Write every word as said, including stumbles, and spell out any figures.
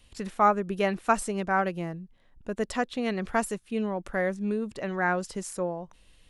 Father began fussing about again, but the touching and impressive funeral prayers moved and roused his soul.